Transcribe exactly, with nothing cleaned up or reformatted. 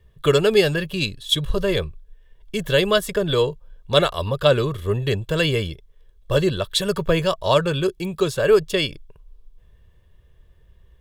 ఇక్కడున్న మీ అందరికీ శుభోదయం. ఈ త్రైమాసికంలో మన అమ్మకాలు రెండింతలయ్యాయి, పది లక్షలకు పైగా ఆర్డర్లు ఇంకోసారి వచ్చాయి.